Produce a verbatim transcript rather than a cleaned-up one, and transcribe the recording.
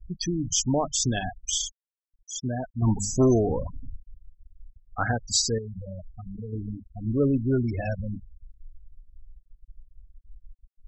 YouTube Smart Snaps. Snap number four. I have to say that I'm really, I'm really, really having